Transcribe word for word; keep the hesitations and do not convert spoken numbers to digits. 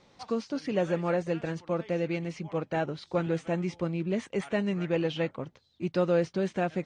Los costos y las demoras del transporte de bienes importados, cuando están disponibles, están en niveles récord, y todo esto está afectando